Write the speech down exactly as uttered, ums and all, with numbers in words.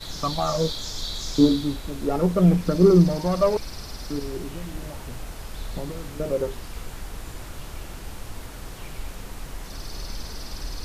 طبعا يعني ممكن نستغل الموضوع ده في موضوع الزنا ده.